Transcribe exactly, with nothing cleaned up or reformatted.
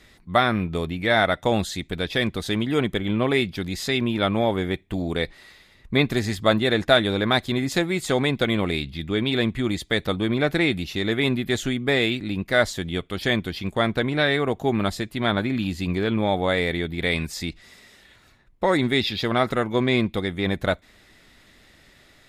Bando di gara Consip da centosei milioni per il noleggio di seimila nuove vetture. Mentre si sbandiera il taglio delle macchine di servizio, aumentano i noleggi, duemila in più rispetto al duemilatredici, e le vendite su eBay, l'incasso è di ottocentocinquantamila euro, come una settimana di leasing del nuovo aereo di Renzi. Poi invece c'è un altro argomento che viene trattato.